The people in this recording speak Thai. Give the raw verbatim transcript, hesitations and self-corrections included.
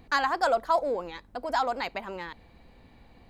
อ่ะแล้วถ้าเกิดรถเข้าอู่อย่างเงี้ยแล้วกูจะเอารถไหนไปทำงาน